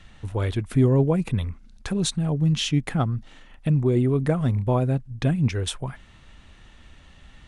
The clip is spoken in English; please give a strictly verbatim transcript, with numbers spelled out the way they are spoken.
We've waited for your awakening. Tell us now whence you come and where you are going by that dangerous way.